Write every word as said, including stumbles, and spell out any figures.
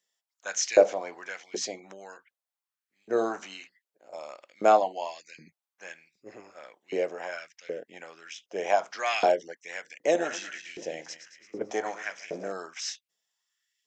that's definitely, we're definitely seeing more nervy uh, Malinois than than mm-hmm. uh, we ever have. The, you know, there's they have drive, like they have the energy to do things, but they don't have the nerves.